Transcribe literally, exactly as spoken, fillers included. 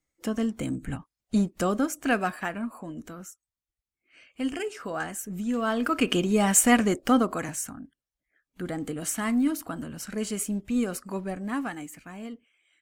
del templo, y todos trabajaron juntos. El rey Joás vio algo que quería hacer de todo corazón. Durante los años, cuando los reyes impíos gobernaban a Israel,